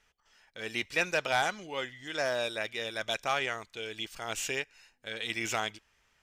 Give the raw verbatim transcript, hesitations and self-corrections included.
Euh, les plaines d'Abraham, où a eu lieu la, la, la bataille entre les Français euh, et les Anglais.